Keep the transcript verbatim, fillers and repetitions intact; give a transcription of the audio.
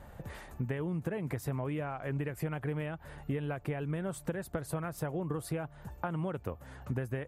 de un tren que se movía en dirección a Crimea y en la que al menos tres personas, según Rusia, han muerto. Desde